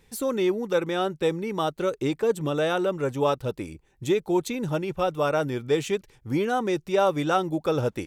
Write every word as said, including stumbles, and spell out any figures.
ઓગણીસસો નેવું દરમિયાન તેમની માત્ર એક જ મલયાલમ રજૂઆત હતી, જે કોચીન હનીફા દ્વારા નિર્દેશિત વીણા મેત્તિયા વિલાંગુકલ હતી.